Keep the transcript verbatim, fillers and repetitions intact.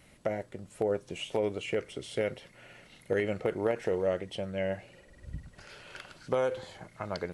back and forth to slow the ship's ascent, or even put retro rockets in there. But I'm not going to